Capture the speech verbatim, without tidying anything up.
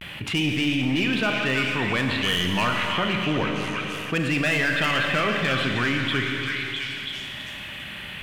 T V news update for Wednesday, March twenty-fourth. Quincy Mayor Thomas Koch has agreed to